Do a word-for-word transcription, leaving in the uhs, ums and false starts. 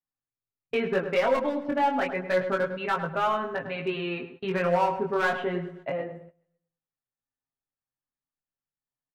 is available to them? Like, is there sort of meat on the bone that maybe even Wall Cooper Rush is, is